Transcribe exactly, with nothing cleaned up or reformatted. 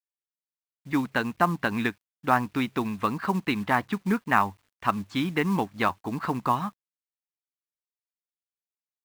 Dù tận tâm tận lực, Đoàn Tùy Tùng vẫn không tìm ra chút nước nào, thậm chí đến một giọt cũng không có.